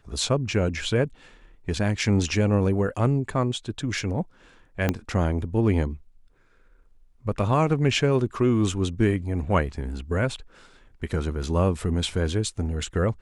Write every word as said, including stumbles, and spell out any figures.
The sub-judge said his actions generally were unconstitutional and trying to bully him. But the heart of Michel de Cruz was big and white in his breast, because of his love for Miss Fezes, the nurse girl,